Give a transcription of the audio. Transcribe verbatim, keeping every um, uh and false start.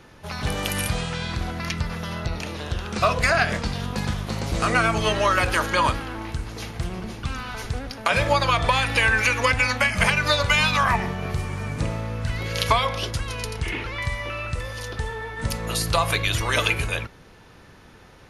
Okay. I'm gonna have a little more of that there filling. I think one of my bystanders just went to the ba- headed for the bathroom. Folks, the stuffing is really good.